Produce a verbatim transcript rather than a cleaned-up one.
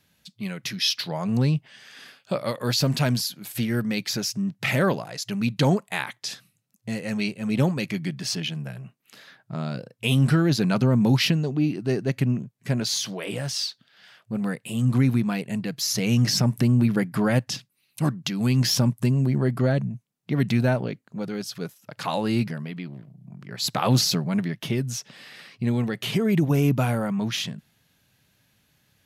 you know, too strongly, or, or sometimes fear makes us paralyzed and we don't act, and, and we and we don't make a good decision then. Uh, anger is another emotion that we that, that can kind of sway us. When we're angry, we might end up saying something we regret or doing something we regret. Do you ever do that? Like whether it's with a colleague or maybe your spouse or one of your kids, you know, when we're carried away by our emotion.